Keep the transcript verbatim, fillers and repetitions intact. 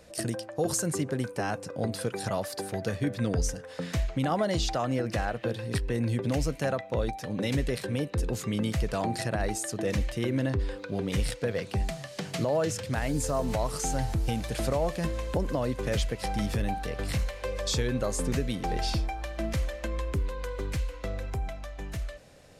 Entwicklung, Hochsensibilität und für die Kraft der Hypnose. Mein Name ist Daniel Gerber, ich bin Hypnosetherapeut und nehme dich mit auf meine Gedankenreise zu den Themen, die mich bewegen. Lass uns gemeinsam wachsen, hinterfragen und neue Perspektiven entdecken. Schön, dass du dabei bist.